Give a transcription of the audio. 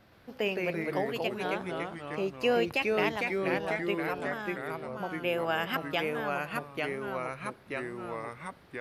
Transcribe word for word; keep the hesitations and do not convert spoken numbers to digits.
Tiền mình cũ đi chăng nữa thì chưa chắc đã là một tuyệt phẩm, một điều hấp dẫn hấp dẫn hấp dẫn hấp dẫn.